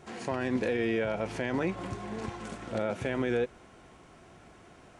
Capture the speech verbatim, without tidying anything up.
find a uh, family, a family that